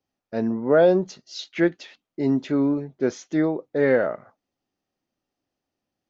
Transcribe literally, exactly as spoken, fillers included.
and went straight into the still air.